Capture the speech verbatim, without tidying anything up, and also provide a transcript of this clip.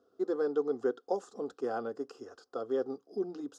Redewendungen wird oft und gerne gekehrt. Da werden unliebsame